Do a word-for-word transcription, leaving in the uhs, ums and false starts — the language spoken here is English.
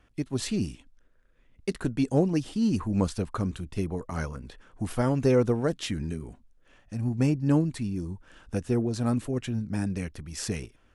It was he. It could be only he who must have come to Tabor Island, who found there the wretch you knew, and who made known to you that there was an unfortunate man there to be saved.